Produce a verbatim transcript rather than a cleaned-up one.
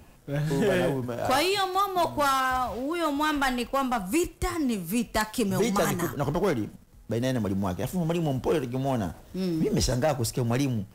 Kwa hiyo Momo, kwa huyo mwamba ni kwamba vita ni vita kimeumana. Nakwambia kweli baina yake na mwalimu wake. Alafu mwalimu mpole tukimuona. Mm. Mimi nimeshangaa kusikia mwalimu